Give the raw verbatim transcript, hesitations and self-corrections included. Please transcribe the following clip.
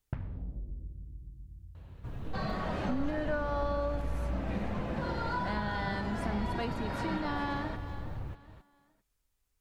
Noodles and some spicy tuna.